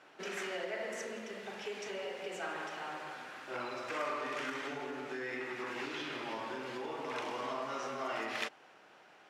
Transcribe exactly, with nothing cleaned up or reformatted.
diese Rettungsmittelpakete gesammelt haben. Насправді, любов людей до іншого один до одного, вона не знає.